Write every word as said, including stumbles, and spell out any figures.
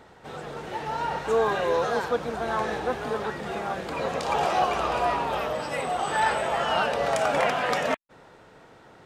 त्यो उसको टिमसँग आउने र टिमको टिमसँग आउने